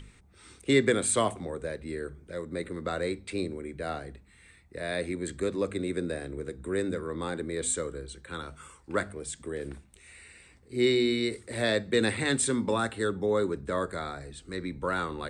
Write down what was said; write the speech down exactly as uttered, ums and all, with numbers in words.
He had been a sophomore that year. That would make him about eighteen when he died. Yeah, he was good looking even then, with a grin that reminded me of Soda's, a kind of reckless grin. He had been a handsome black-haired boy with dark eyes, maybe brown like